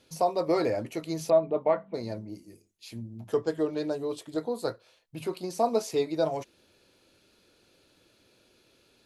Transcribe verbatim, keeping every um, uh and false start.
İnsan da böyle yani. Birçok insan da bakmayın yani, bir şimdi bu köpek örneğinden yola çıkacak olursak birçok insan da sevgiden hoş